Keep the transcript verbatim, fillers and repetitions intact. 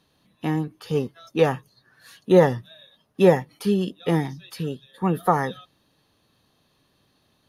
N T. Yeah. Yeah. Yeah. T N T twenty-five.